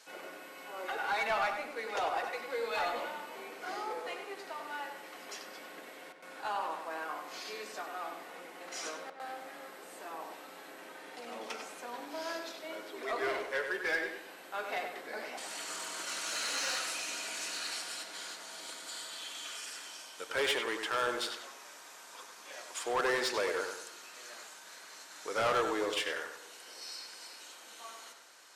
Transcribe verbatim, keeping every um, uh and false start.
I know, I think we will. I think we will. Oh, thank you so much. Oh, wow. You just don't know. So, so thank you so much. Thank you. We okay. do every day. Okay, every day. Okay. The patient returns four days later without her wheelchair.